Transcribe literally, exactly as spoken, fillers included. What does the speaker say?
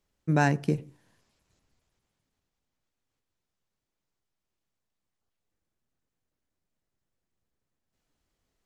belki.